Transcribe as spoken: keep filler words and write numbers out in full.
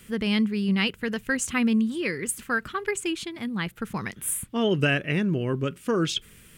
The band reunite for the first time in years for a conversation and live performance. All of that and more, but first,